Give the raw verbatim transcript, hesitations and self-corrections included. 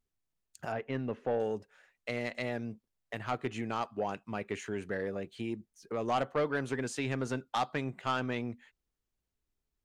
uh, in the fold, and, and and how could you not want Micah Shrewsbury? Like he, a lot of programs are going to see him as an up and coming